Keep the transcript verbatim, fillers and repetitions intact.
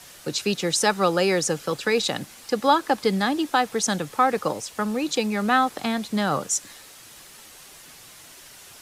which feature several layers of filtration to block up to ninety-five percent of particles from reaching your mouth and nose.